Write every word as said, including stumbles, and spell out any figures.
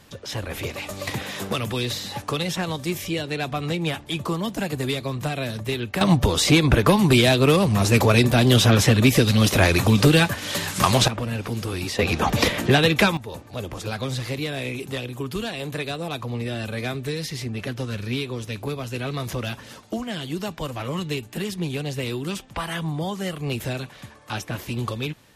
se refiere. Bueno, pues con esa noticia de la pandemia y con otra que te voy a contar del campo, siempre con Viagro, más de cuarenta años al servicio de nuestra agricultura, vamos a poner punto y seguido. La del campo, bueno, pues la Consejería de, de Agricultura ha entregado a la Comunidad de Regantes y Sindicato de Riegos de Cuevas de la Almanzora una ayuda por valor de tres millones de euros para modernizar hasta cinco mil